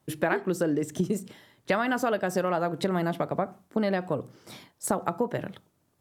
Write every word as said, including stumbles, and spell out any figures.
șperaclu să-l deschizi, cea mai nasoală caserolă ta cu cel mai nașpa capac, pune-le acolo. Sau acoperă-l.